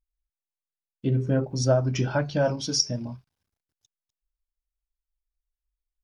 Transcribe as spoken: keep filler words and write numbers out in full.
Ele foi acusado de hackear um sistema.